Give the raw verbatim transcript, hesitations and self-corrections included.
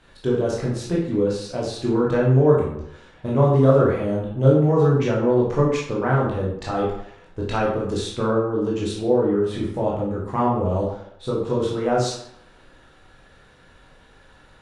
stood as conspicuous as Stuart and Morgan, and on the other hand, no Northern general approached the Roundhead type, the type of the stern religious warriors who fought under Cromwell so closely as